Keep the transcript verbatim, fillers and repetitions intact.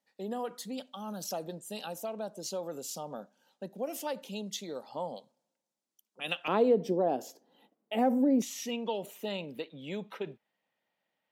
And you know what? To be honest, I've been think I thought about this over the summer. Like, what if I came to your home and I addressed every single thing that you could